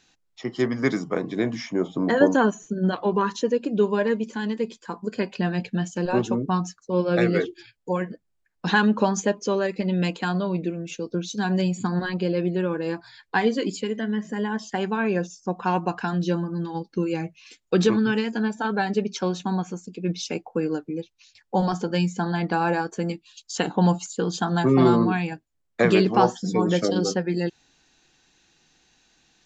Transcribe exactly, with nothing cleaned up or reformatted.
çekebiliriz bence. Ne düşünüyorsun bu Evet, konuda? aslında o bahçedeki duvara bir tane de kitaplık eklemek Hı mesela çok hı. mantıklı Evet. olabilir. Orada hem konsept olarak hani mekana uydurmuş olursun hem de insanlar gelebilir oraya. Ayrıca içeride mesela şey var ya, sokağa bakan camının olduğu yer. O Hı camın hı. oraya da mesela bence bir çalışma masası gibi bir şey koyulabilir. O masada insanlar daha rahat, hani şey, home office çalışanlar falan Hmm, var ya, evet, gelip home office aslında orada çalışanlar. çalışabilir.